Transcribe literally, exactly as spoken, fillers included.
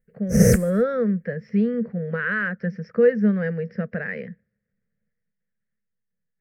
com planta, assim, com mato, essas coisas, ou não é muito sua praia?